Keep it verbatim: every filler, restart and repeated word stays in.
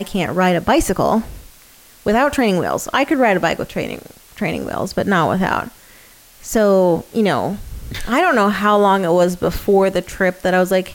I can't ride a bicycle without training wheels. I could ride a bike with training training wheels, but not without. So, you know, I don't know how long it was before the trip that I was like,